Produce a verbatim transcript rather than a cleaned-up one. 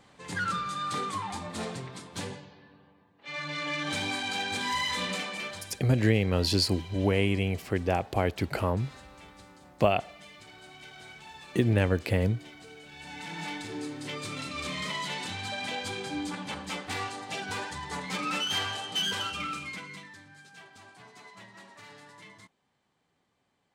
In my dream, I was just waiting for that part to come, but it never came.